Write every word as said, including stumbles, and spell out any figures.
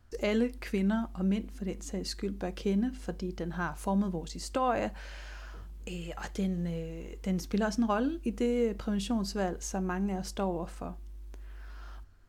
alle kvinder og mænd for den sags skyld bør kende, fordi den har formet vores historie, og den, den spiller også en rolle i det præventionsvalg, som mange af os står overfor.